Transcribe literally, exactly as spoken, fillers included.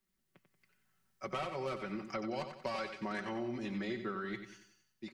About eleven, I walked by to my home in Maybury